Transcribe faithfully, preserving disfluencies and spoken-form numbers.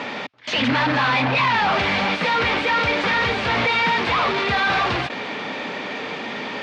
Change my mind, no! Tell me, tell me, tell me something I don't know.